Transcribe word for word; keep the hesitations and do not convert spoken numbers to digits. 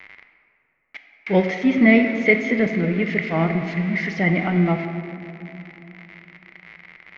Walt Disney setzte das neue Verfahren früh für seine Animation